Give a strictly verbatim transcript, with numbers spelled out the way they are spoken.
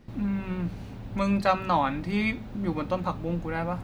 อืมมึงจำหนอนที่อยู่บนต้นผักบุ้งกูได้ปะ